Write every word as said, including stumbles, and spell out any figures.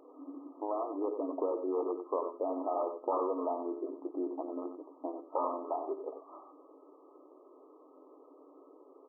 Language and graduated from Shanghai Foreign Language Institute and Foreign Languages.